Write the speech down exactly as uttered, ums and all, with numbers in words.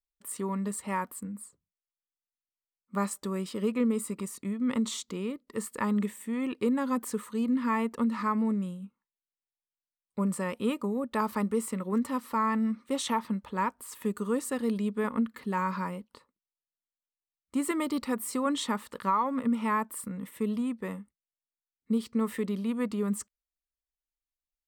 des Herzens. Was durch regelmäßiges Üben entsteht, ist ein Gefühl innerer Zufriedenheit und Harmonie. Unser Ego darf ein bisschen runterfahren, wir schaffen Platz für größere Liebe und Klarheit. Diese Meditation schafft Raum im Herzen für Liebe, nicht nur für die Liebe, die uns